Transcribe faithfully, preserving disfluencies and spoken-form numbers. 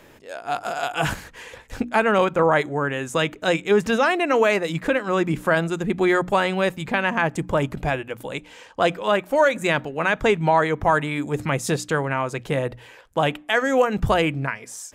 Uh, I don't know what the right word is. Like, like it was designed in a way that you couldn't really be friends with the people you were playing with. You kind of had to play competitively. Like, like for example, when I played Mario Party with my sister when I was a kid, like everyone played nice.